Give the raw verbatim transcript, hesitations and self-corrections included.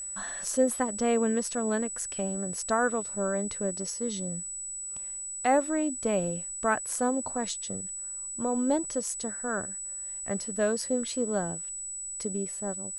since that day when Mister Lennox came and startled her into a decision. Every day brought some question, momentous to her and to those whom she loved, to be settled.